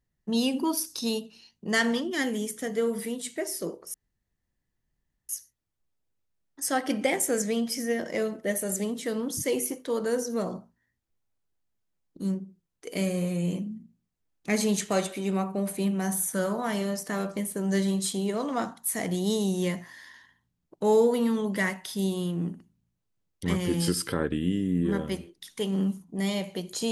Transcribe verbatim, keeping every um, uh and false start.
amigos que na minha lista deu vinte pessoas. Só que dessas vinte eu, eu- dessas vinte eu não sei se todas vão. Em- é, a gente pode pedir uma confirmação, aí eu estava pensando da gente ir ou numa pizzaria, ou em um lugar que, Uma uma petiscaria. pe- que tem, né,